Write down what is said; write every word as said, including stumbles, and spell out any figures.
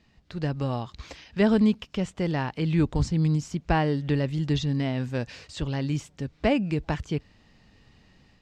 Tout d'abord, Véronique Castella, élue au conseil municipal de la ville de Genève sur la liste P E G, parti